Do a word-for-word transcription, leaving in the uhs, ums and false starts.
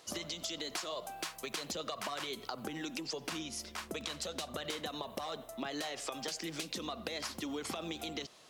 Staging to the top, we can talk about it. I've been looking for peace, we can talk about it. I'm about my life, I'm just living to my best. You will find me in the